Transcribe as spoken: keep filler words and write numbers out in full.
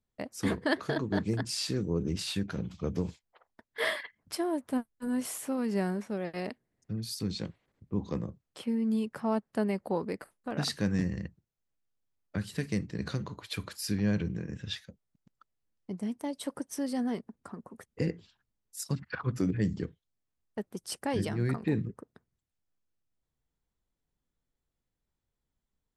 そう、韓国現地集合でいっしゅうかんとかどう？超楽しそうじゃん、それ。楽しそうじゃん。どうかな。急に変わったね、神戸から。確かね、秋田県ってね、韓国直通便あるんだよね、確か。え、大体直通じゃないの韓国って。え、そんなことないよ。だって近いじゃ何をん、韓国。言ってんの？